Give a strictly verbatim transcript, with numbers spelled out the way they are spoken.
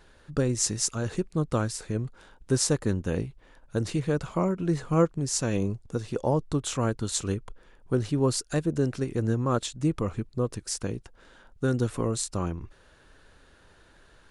basis, I hypnotized him the second day, and he had hardly heard me saying that he ought to try to sleep, when he was evidently in a much deeper hypnotic state than the first time.